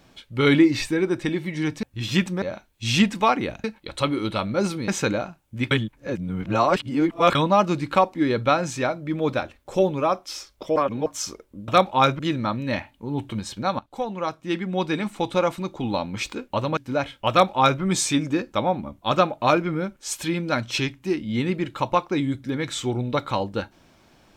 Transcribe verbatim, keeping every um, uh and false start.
Böyle işlere de telif ücreti jit mi ya? Jit var ya. Ya tabii ödenmez mi? Mesela Leonardo DiCaprio'ya benzeyen bir model. Konrad, Konrad, adam al bilmem ne. Unuttum ismini ama. Konrad diye bir modelin fotoğrafını kullanmıştı. Adama dediler. Adam albümü sildi, tamam mı? Adam albümü stream'den çekti. Yeni bir kapakla yüklemek zorunda kaldı.